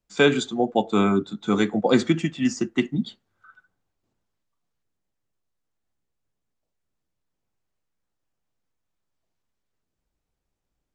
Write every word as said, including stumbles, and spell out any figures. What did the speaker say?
fais justement pour te, te, te récompenser? Est-ce que tu utilises cette technique?